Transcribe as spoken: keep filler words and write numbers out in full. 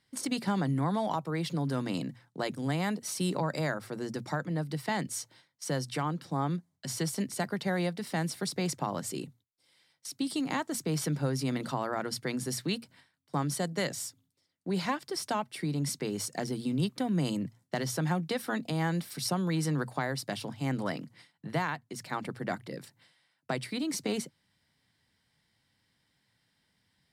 to become a normal operational domain, like land, sea, or air for the Department of Defense, says John Plum, Assistant Secretary of Defense for Space Policy. Speaking at the Space Symposium in Colorado Springs this week, Plum said this: "We have to stop treating space as a unique domain that is somehow different and, for some reason, requires special handling. That is counterproductive. By treating space